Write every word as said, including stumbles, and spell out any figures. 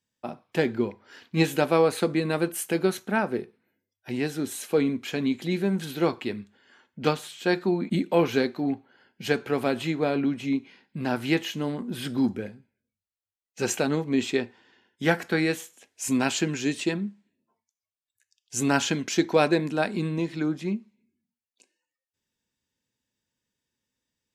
tego. Nie zdawała sobie nawet z tego sprawy. A Jezus swoim przenikliwym wzrokiem dostrzegł i orzekł, że prowadziła ludzi na wieczną zgubę. Zastanówmy się, jak to jest z naszym życiem, z naszym przykładem dla innych ludzi?